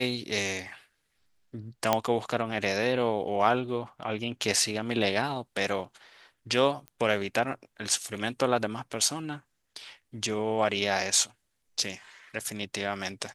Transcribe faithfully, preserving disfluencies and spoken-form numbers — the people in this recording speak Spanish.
eh, tengo que buscar un heredero o algo, alguien que siga mi legado, pero yo, por evitar el sufrimiento de las demás personas, yo haría eso. Sí, definitivamente.